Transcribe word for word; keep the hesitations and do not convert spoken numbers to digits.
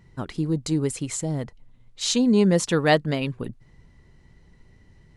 He would do as he said. She knew Mister Redmayne would